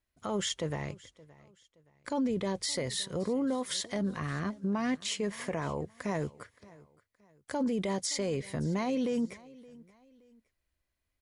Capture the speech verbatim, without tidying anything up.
Oosterwijk. Kandidaat zes, Roelofs M A, Maartje Vrouw, Kuik. Kandidaat zeven, Meilink